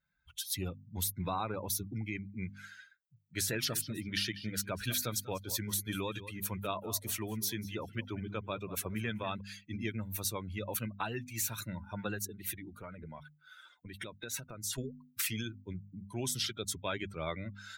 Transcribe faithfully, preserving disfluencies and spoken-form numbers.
Sie mussten Ware aus den umgebenden Gesellschaften irgendwie schicken. Es gab Hilfstransporte. Sie mussten die Leute, die von da aus geflohen sind, die auch Mitarbeiter oder Familien waren, in irgendeiner Versorgung hier aufnehmen. All die Sachen haben wir letztendlich für die Ukraine gemacht. Und ich glaube, das hat dann so viel und einen großen Schritt dazu beigetragen,